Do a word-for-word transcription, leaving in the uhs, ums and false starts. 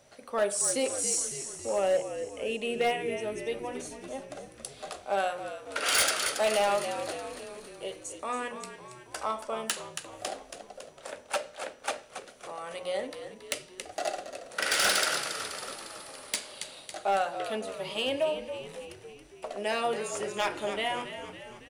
Requires six, what, eighty batteries, those big ones? Yeah. Um, right now, it's on, off button, on again. Uh, comes with a handle. No, this does not come down.